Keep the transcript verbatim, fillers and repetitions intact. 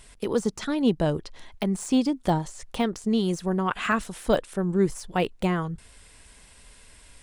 It was a tiny boat, and seated thus, Kemp's knees were not half a foot from Ruth's white gown.